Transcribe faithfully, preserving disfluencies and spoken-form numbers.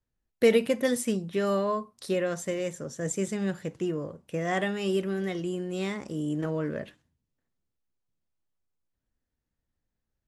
Pero ¿y qué tal si yo quiero hacer eso? O sea, si ese es mi objetivo, quedarme, irme a una línea y no volver.